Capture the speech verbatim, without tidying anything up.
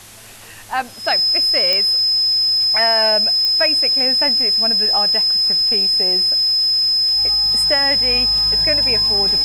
Um, so this is um, basically, essentially, it's one of the, our decorative pieces. It's sturdy, it's going to be affordable.